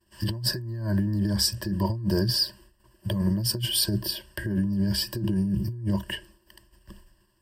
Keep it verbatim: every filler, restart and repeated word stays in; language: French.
Il enseigna à l'université Brandeis, dans le Massachusetts, puis à l'université de New York.